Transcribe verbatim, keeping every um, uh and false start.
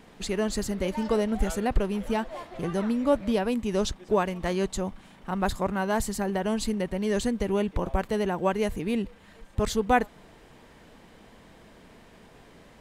Pusieron sesenta y cinco denuncias en la provincia y el domingo, día veintidós, cuarenta y ocho. Ambas jornadas se saldaron sin detenidos en Teruel por parte de la Guardia Civil. Por su parte,